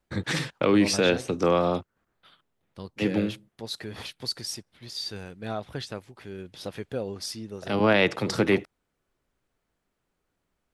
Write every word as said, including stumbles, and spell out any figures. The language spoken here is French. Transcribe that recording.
Ah oui, Bon, on n'a ça, jamais. ça doit. Donc, Mais euh, bon, je pense que je pense que c'est plus. euh, Mais après, je t'avoue que ça fait peur aussi dans ah un ouais, être dans un contrôlé.